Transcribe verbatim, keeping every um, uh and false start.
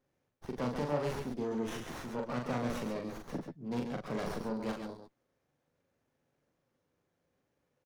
C'est un terroriste idéologique souvent internationaliste, né après la Seconde Guerre mondiale.